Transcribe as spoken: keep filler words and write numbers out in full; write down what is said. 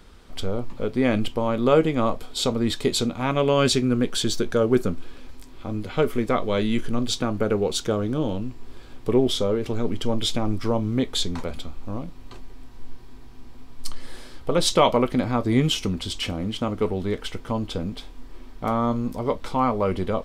at the end by loading up some of these kits and analysing the mixes that go with them, and hopefully that way you can understand better what's going on, but also it'll help you to understand drum mixing better. Alright, but let's start by looking at how the instrument has changed. Now we've got all the extra content. um, I've got Kyle loaded up,